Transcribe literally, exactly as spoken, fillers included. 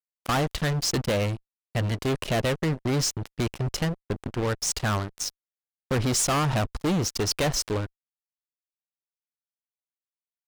five times a day, and the Duke had every reason to be content with the dwarf's talents, for he saw how pleased his guest looked.